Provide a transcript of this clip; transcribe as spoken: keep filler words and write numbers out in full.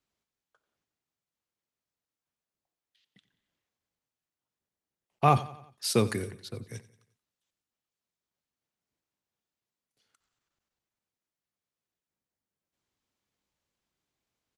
Oh, so good, so good.